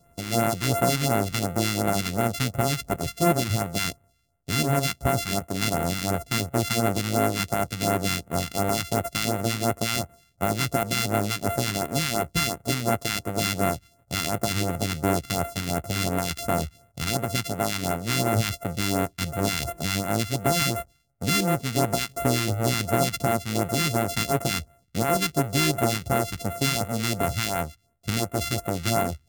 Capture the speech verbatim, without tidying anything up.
Well, this idea is going to be around the working place, but they still don't have that. You have a person up in the line, like this is one of the more we talked about in like our effective living working. I just got me around the thing that we have too much good working with the way that and I can hear them broadcasting like in the light side. And the other people that we have, we know how to do it and bring it. And you're always a bonus. You need to go back to when the broadcasting of reverse and open. You're able to do broadcasting to see what you need to have to make the system go.